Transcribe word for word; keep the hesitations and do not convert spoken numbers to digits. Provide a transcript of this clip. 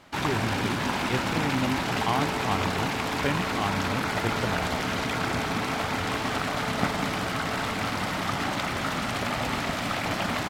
എത്രയെണ്ണം ആൺ ആണെന്ന് പെൺ ആണെന്ന് വ്യക്തമാണ്.